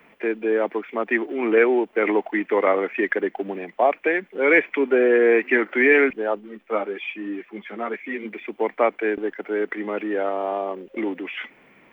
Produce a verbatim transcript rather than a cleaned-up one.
de aproximativ un leu per locuitor al fiecărei comune în parte. Restul de cheltuieli de administrare și funcționare fiind suportate de către primăria Luduș.